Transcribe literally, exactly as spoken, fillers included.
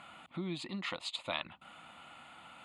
Whose interest, then?